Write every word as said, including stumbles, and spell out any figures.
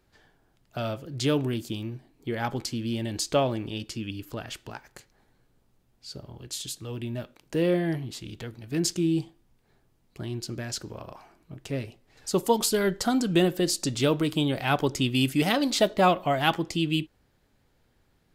of jailbreaking your Apple T V and installing A T V Flash Black. So it's just loading up there. You see Dirk Nowitzki playing some basketball. Okay. So folks, there are tons of benefits to jailbreaking your Apple T V. If you haven't checked out our Apple T V